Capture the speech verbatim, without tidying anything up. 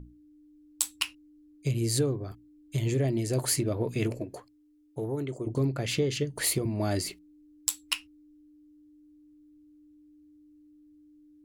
Erizooba enjura neeza kusiibaho erikugwa obundi kuruga omu kasheeshe kutsya omu mwazyo.